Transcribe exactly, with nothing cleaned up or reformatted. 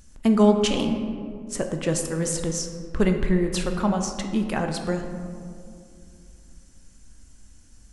And gold chain, said the just Aristides, putting periods for commas to eke out his breath.